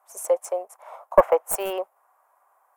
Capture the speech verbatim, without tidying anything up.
settings confetti